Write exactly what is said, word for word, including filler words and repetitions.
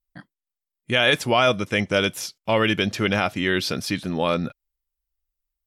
Yeah, it's wild to think that it's already been two and a half years since season one.